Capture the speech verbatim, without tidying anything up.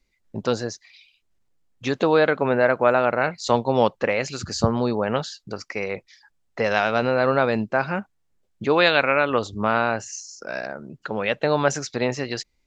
Entonces, yo te voy a recomendar a cuál agarrar. Son como tres los que son muy buenos, los que te da- van a dar una ventaja. Yo voy a agarrar a los más, eh, como ya tengo más experiencia, yo